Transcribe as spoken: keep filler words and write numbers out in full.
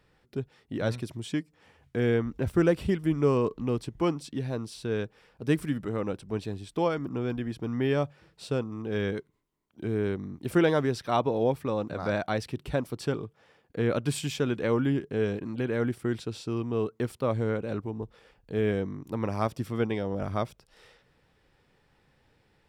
det, i mm. Ice Kids musik. Øhm, jeg føler ikke helt, vi nåede, nåede til bunds i hans... Øh, og det er ikke, fordi vi behøver noget til bunds i hans historie, men nødvendigvis, men mere sådan... Øh, øh, jeg føler ikke engang, vi har skrabet overfladen af, Nej. hvad Ice Kid kan fortælle. Øh, og det synes jeg er lidt ærgerlig, øh, en lidt ærgerlig følelse at sidde med, efter at høre et albumet. Øh, når man har haft de forventninger, man har haft.